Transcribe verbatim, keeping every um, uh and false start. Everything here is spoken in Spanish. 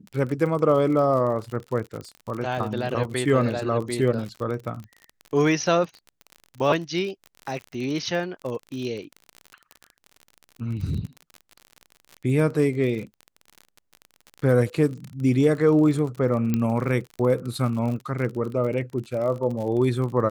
Repíteme otra vez las respuestas. ¿Cuáles Dale, te están? las Las repito, te opciones, las las repito. opciones, ¿cuáles están? Ubisoft, Bungie, Activision o E A. Mm, Fíjate que, pero es que diría que Ubisoft, pero no recuerdo, o sea, nunca recuerdo haber escuchado como Ubisoft por